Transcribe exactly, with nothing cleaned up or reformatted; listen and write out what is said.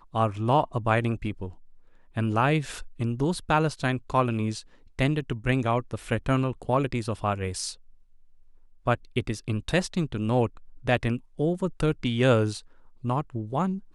are law-abiding people, and life in those Palestine colonies tended to bring out the fraternal qualities of our race. But it is interesting to note that in over thirty years, not one